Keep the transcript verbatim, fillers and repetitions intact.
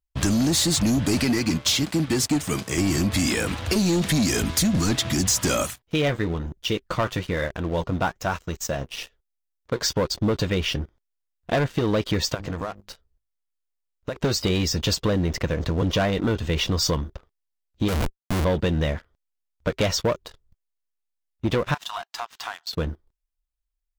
Delicious new bacon, egg, and chicken biscuit from A M P M. A M P M, too much good stuff. Hey everyone, Jake Carter here, and welcome back to Athlete's Edge. Quick sports motivation. Ever feel like you're stuck in a rut? Like those days are just blending together into one giant motivational slump? Yeah, we've all been there. But guess what? You don't have to let tough times win.